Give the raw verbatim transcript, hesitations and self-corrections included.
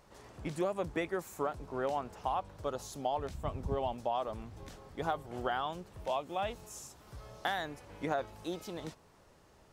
You do have a bigger front grille on top, but a smaller front grille on bottom. You have round fog lights, and you have eighteen inch